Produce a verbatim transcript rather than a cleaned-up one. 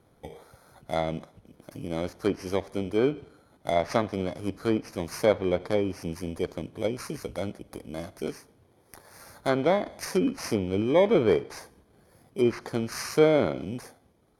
um, you know, as preachers often do, uh, something that he preached on several occasions in different places. I don't think it matters. And that teaching, a lot of it, is concerned